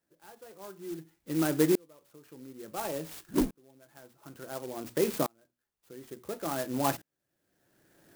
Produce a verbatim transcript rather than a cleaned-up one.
As I argued in my video about social media bias, the one that has Hunter Avalon's face on it, so you should click on it and watch.